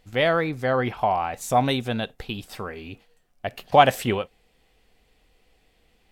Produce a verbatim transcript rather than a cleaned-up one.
very, very high. Some even at P three. Uh, quite a few at